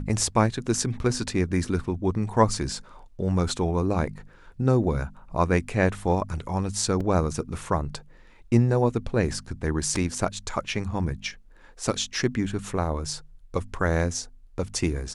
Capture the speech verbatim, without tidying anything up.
In spite of the simplicity of these little wooden crosses, almost all alike, nowhere are they cared for and honored so well as at the front. In no other place could they receive such touching homage, such tribute of flowers, of prayers, of tears.